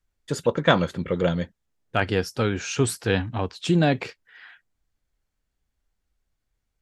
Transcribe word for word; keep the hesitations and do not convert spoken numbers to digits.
się spotykamy w tym programie. Tak jest, to już szósty odcinek.